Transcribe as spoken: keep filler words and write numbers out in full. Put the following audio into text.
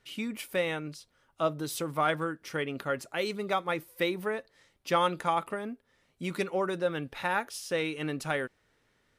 huge fans of the Survivor trading cards. I even got my favorite, John Cochran. You can order them in packs, say an entire